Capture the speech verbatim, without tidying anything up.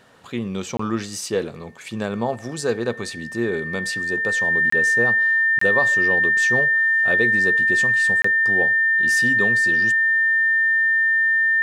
pris une notion de logiciel. Donc finalement, vous avez la possibilité, euh, même si vous n'êtes pas sur un mobile Acer, d'avoir ce genre d'options avec des applications qui sont faites pour. Ici, donc, c'est juste